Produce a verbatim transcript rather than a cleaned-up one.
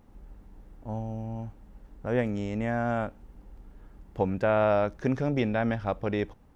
อ๋อแล้วอย่างนี้เนี่ยผมจะขึ้นเครื่องบินได้ไหมครับพอดี